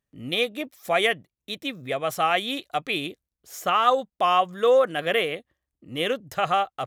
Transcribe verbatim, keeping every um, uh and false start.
Negib Fayad इति व्यवसायी अपि साव् पाव्लो नगरे निरुद्धः अभवत्।